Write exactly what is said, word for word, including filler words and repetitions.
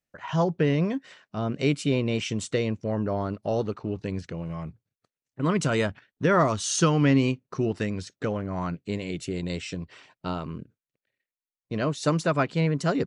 helping um, A T A Nation stay informed on all the cool things going on. And let me tell you, there are so many cool things going on in A T A Nation. Um, you know, some stuff I can't even tell you